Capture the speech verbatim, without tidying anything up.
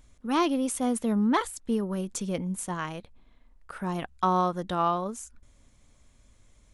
"Raggedy says there must be a way to get inside," cried all the dolls.